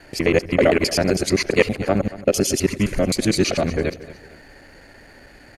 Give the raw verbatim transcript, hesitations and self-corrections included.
Ich werde die Beigelegten dazu sprechen kann, dass es sich wie französisch anhört.